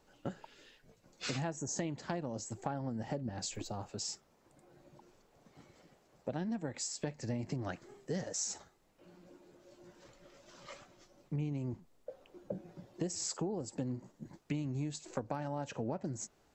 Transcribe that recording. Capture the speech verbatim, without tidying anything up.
It has the same title as the file in the headmaster's office. But I never expected anything like this. Meaning, this school has been being used for biological weapons